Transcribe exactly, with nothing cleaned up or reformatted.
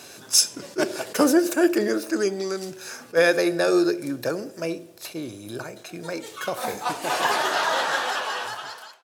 Because it's taking us to England, where they know that you don't make tea like you make coffee.